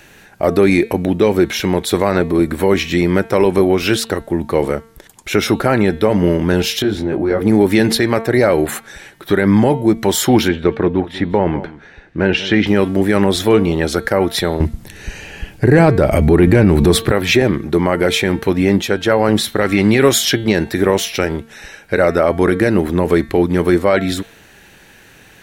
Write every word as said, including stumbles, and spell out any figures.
a do jej obudowy przymocowane były gwoździe i metalowe łożyska kulkowe. Przeszukanie domu mężczyzny ujawniło więcej materiałów, które mogły posłużyć do produkcji bomb. Mężczyźnie odmówiono zwolnienia za kaucją. Rada Aborygenów do spraw ziem domaga się podjęcia działań w sprawie nierozstrzygniętych roszczeń. Rada Aborygenów Nowej Południowej Walii